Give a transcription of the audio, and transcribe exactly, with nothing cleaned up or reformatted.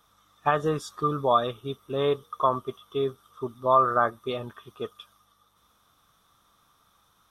As a schoolboy he played competitive football, rugby and cricket.